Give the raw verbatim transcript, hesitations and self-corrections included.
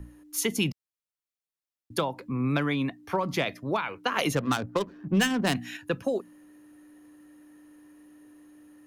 City Dock Marine Project. Wow, that is a mouthful. Now then, the port